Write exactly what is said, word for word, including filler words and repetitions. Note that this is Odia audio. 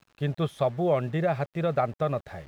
କିନ୍ତୁ ସବୁ ଅଣ୍ଡିରା ହାତୀର ଦାନ୍ତ ନ ଥାଏ ।